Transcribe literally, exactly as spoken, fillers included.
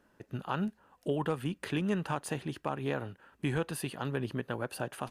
an oder wie klingen tatsächlich Barrieren? Wie hört es sich an, wenn ich mit einer Website fast